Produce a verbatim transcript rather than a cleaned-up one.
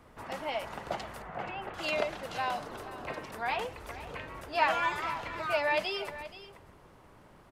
Okay. Being here is about, right? Yeah. Okay, ready?